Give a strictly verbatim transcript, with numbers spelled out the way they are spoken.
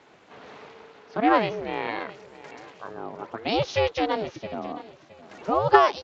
それはですね、あの、練習中なんですけど、動画一